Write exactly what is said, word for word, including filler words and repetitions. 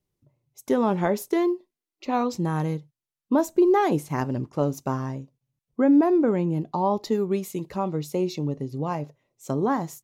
Still on Hurston? Charles nodded. Must be nice having him close by. Remembering an all too recent conversation with his wife, Celeste,